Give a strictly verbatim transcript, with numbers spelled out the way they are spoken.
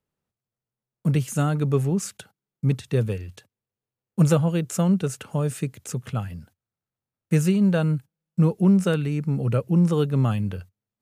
Und ich sage bewusst mit der Welt. Unser Horizont ist häufig zu klein. Wir sehen dann nur unser Leben oder unsere Gemeinde